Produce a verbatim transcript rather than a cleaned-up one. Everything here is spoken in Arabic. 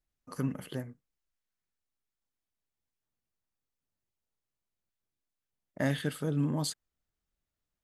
اكتر من افلام. اخر فيلم مصري.